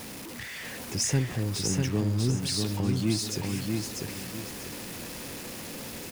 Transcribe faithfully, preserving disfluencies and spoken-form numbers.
The samples and drums are used to